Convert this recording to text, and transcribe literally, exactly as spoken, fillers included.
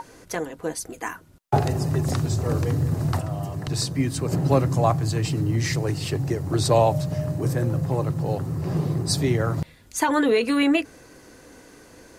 입장을 보였습니다. It's, it's disturbing. Um, disputes with political opposition usually should get resolved within the political sphere. 상원 외교위 및